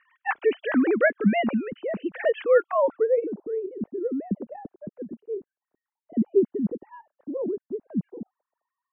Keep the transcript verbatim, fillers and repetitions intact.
After sternly reprimanding Mitya, he cut short all further inquiry into the romantic aspect of the case and hastened to pass to what was essential.